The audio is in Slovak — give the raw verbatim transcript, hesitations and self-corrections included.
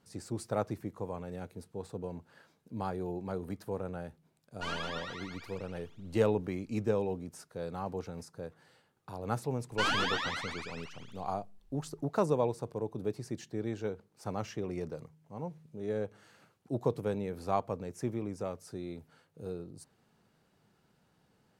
si sú stratifikované nejakým spôsobom, majú, majú vytvorené, uh, vytvorené deľby ideologické, náboženské, ale na Slovensku vlastne nebol konsenzus o ničom. No a už ukazovalo sa po roku dvetisícštyri, že sa našiel jeden. Áno, je ukotvenie v západnej civilizácii,